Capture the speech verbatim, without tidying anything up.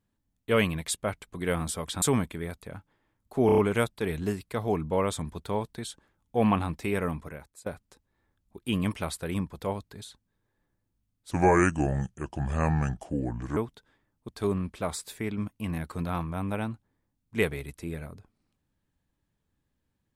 Jag är ingen expert på grönsaker, så mycket vet jag. Kålrötter är lika hållbara som potatis om man hanterar dem på rätt sätt. Och ingen plastar in potatis. Så varje gång jag kom hem med en kålrot och tunn plastfilm innan jag kunde använda den blev jag irriterad.